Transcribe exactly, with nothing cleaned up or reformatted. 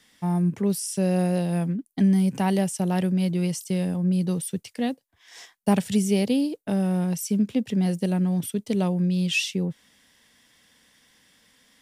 În plus, în Italia salariul mediu este o mie două sute, cred, dar frizerii simpli primesc de la nouă sute la o mie și